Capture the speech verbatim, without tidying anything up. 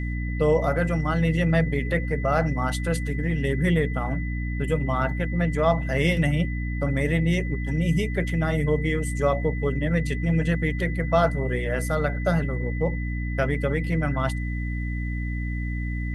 तो अगर जो मान लीजिए मैं बीटेक के बाद मास्टर्स डिग्री ले भी लेता हूँ, तो जो मार्केट में जॉब है ही नहीं, तो मेरे लिए उतनी ही कठिनाई होगी उस जॉब को खोजने में जितनी मुझे बीटेक के बाद हो रही है। ऐसा लगता है लोगों को कभी कभी कि मैं मास्टर